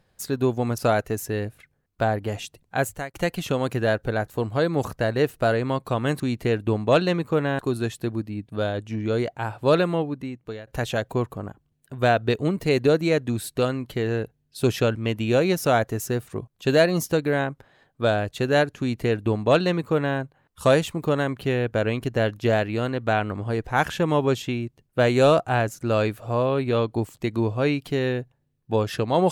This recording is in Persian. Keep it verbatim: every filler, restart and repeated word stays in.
فصل دوم ساعت صفر برگشتیم. از تک تک شما که در پلتفرم‌های مختلف برای ما کامنت توییتر دنبال نمی‌کنن گذاشته بودید و جویای احوال ما بودید باید تشکر کنم و به اون تعدادی از دوستان که سوشال مدیای ساعت صفر رو چه در اینستاگرام و چه در توییتر دنبال نمی‌کنن خواهش میکنم که برای اینکه در جریان برنامه‌های پخش ما باشید و یا از لایوها یا گفتگوهایی که با شما